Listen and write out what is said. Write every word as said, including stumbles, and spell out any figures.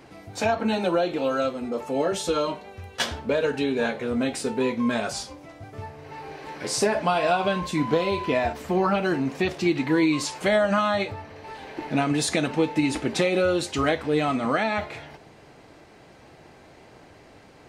It's happened in the regular oven before, so better do that because it makes a big mess. I set my oven to bake at four hundred fifty degrees Fahrenheit, and I'm just going to put these potatoes directly on the rack.